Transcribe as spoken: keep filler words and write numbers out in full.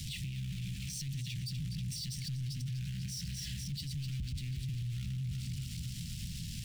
H V O signature songs, just covers and patterns, which is what I would do for